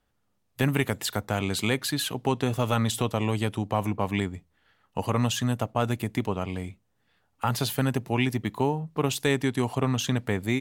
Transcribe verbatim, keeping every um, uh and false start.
Δεν βρήκα τις κατάλληλες λέξεις, οπότε θα δανειστώ τα λόγια του Παύλου Παυλίδη. Ο χρόνος είναι τα πάντα και τίποτα, λέει. Αν σας φαίνεται πολύ τυπικό, προσθέτει ότι ο χρόνος είναι παιδί